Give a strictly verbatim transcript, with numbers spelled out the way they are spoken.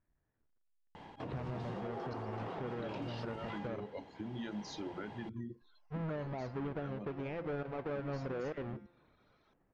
Opinion so readily. No, más, yo también tenía, pero no me acuerdo el nombre de él.